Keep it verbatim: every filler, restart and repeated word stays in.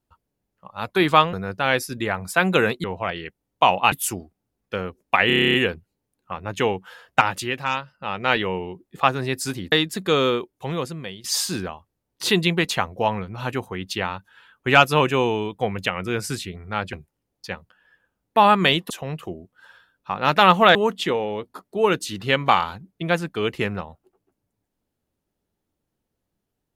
啊，对方呢大概是两三个人，有后来也报案组的白人啊，那就打劫他啊，那有发生一些肢体，哎，这个朋友是没事啊，现金被抢光了，那他就回家，回家之后就跟我们讲了这个事情，那就这样报案没冲突。好，那当然后来多久过了几天吧，应该是隔天哦。